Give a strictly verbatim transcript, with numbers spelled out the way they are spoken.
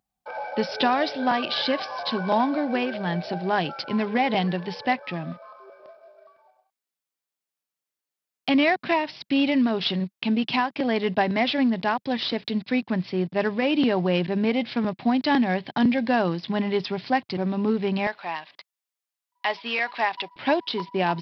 The star's light shifts to longer wavelengths of light in the red end of the spectrum. An aircraft's speed and motion can be calculated by measuring the Doppler shift in frequency that a radio wave emitted from a point on Earth undergoes when it is reflected from a moving aircraft. As the aircraft approaches the observation,